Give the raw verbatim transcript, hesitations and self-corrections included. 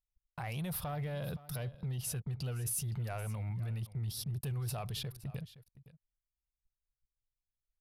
Eine Frage treibt mich seit mittlerweile sieben Jahren um, wenn ich mich mit den U S A beschäftige.